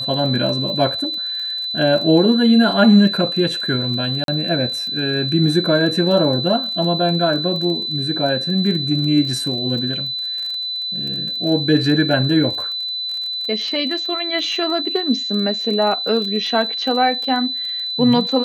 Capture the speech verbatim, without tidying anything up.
falan biraz baktım. Ee, orada da yine aynı kapıya çıkıyorum ben. Yani evet e, bir müzik aleti var orada ama ben galiba bu müzik aletinin bir dinleyicisi olabilirim. E, o beceri bende yok. Ya şeyde sorun yaşıyor olabilir misin? Mesela Özgür şarkı çalarken bu Hı-hı. notaları